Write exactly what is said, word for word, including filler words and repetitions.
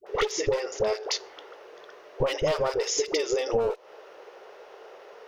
which means that whenever the citizen or